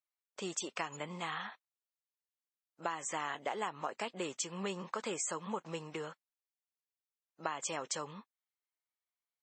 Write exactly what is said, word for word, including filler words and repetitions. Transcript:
thì chị càng nấn ná. Bà già đã làm mọi cách để chứng minh có thể sống một mình được. Bà trèo trống.